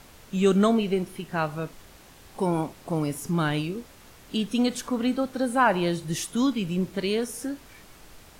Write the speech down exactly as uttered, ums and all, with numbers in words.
e eu não me identificava com, com esse meio e tinha descobrido outras áreas de estudo e de interesse